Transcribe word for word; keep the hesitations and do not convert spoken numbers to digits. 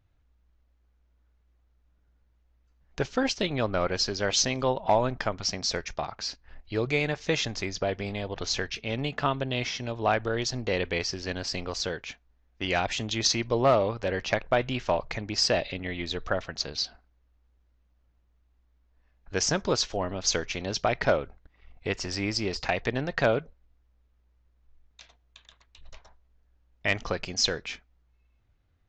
The first thing you'll notice is our single all-encompassing search box. You'll gain efficiencies by being able to search any combination of libraries and databases in a single search. The options you see below that are checked by default can be set in your user preferences. The simplest form of searching is by code. It's as easy as typing in the code and clicking search.